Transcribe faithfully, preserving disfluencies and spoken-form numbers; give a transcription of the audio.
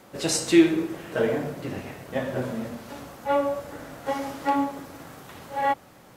Just do that again. Do that again. Yeah, definitely.